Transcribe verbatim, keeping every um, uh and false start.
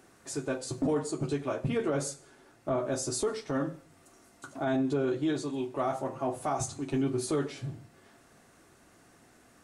that supports a particular I P address uh, as the search term. And uh, here's a little graph on how fast we can do the search